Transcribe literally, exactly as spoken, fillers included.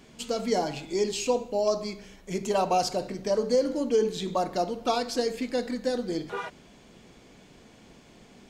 da viagem. Ele só pode retirar a básica a critério dele quando ele desembarcar do táxi, aí fica a critério dele.